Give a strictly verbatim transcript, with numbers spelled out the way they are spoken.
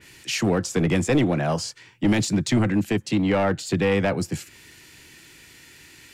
Schwartz than against anyone else. You mentioned the two hundred fifteen yards today. That was the